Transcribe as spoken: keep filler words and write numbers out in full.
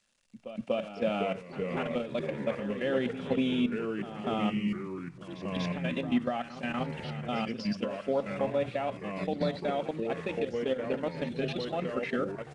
but but uh, kind of a, like a like a very clean, um, just, just kind of indie rock sound. Um, this is their fourth Full Length album. Full Length album. I think it's their their most ambitious one for sure.